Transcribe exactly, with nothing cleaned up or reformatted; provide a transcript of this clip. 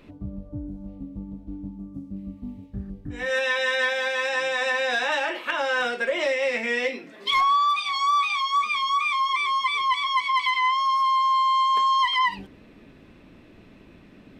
الحاضرين